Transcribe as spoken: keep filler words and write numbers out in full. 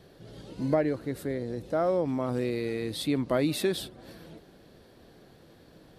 Varios jefes de Estado, más de cien países.